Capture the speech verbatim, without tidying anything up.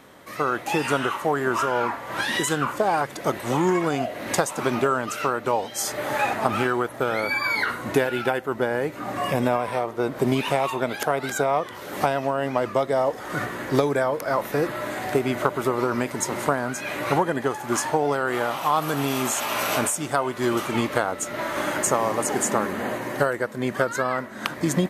for kids under four years old is in fact a grueling test of endurance for adults. I'm here with the Daddy diaper bag, and now I have the, the knee pads. We're going to try these out. I am wearing my bug out, load out outfit. Baby Prepper's over there making some friends, and we're going to go through this whole area on the knees and see how we do with the knee pads. So let's get started. Alright, got the knee pads on. These knee